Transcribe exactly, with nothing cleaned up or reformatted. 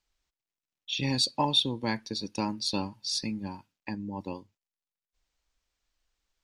She has also worked as a dancer, singer and model.